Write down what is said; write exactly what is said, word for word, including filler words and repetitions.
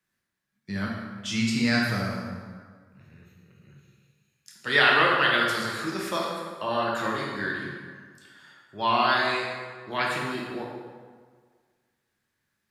Yep, G T F O. Mhm, mhm. But, yeah, I wrote in my notes, I was like, "Who the fuck are Cody and Gertie? Why why can we wh"